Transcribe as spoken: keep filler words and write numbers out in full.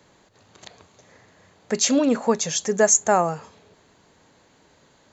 почему не хочешь ты достала